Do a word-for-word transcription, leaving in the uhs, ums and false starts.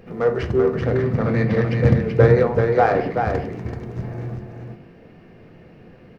From Urban School, coming in here, ten inch bay on bag, bag.